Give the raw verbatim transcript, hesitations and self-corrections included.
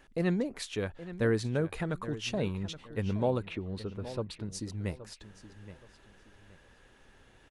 In a mixture, there is no chemical change in the molecules of the substances mixed.